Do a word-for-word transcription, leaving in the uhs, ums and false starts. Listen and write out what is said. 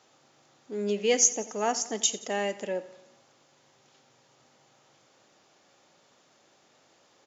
Невеста классно читает рэп.